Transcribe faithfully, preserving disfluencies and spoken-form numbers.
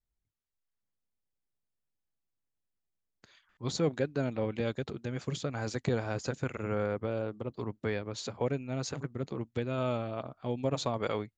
بص، هو بجد انا لو ليا جت قدامي فرصه انا هذاكر هسافر آه، ب- بلد اوروبيه. بس حوار ان انا اسافر بلد اوروبيه ده اول مره صعب قوي.